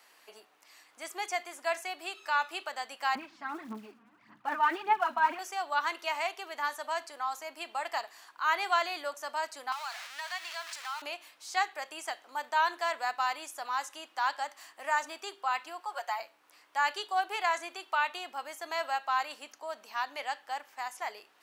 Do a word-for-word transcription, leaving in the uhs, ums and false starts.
जिसमें छत्तीसगढ़ से भी काफी पदाधिकारी शामिल होंगे। परवानी ने व्यापारियों से आह्वान किया है कि विधानसभा चुनाव से भी बढ़कर आने वाले लोकसभा चुनाव और नगर निगम चुनाव में शत प्रतिशत मतदान कर व्यापारी समाज की ताकत राजनीतिक पार्टियों को बताए, ताकि कोई भी राजनीतिक पार्टी भविष्य में व्यापारी हित को ध्यान में रखकर फैसला ले।